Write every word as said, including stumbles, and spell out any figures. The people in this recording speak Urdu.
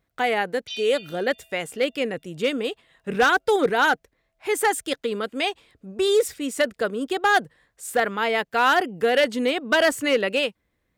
قیادت کے غلط فیصلے کے نتیجے میں راتوں رات حصص کی قیمت میں بیس فیصد کمی کے بعد سرمایہ کار گرجنے برسنے لگے۔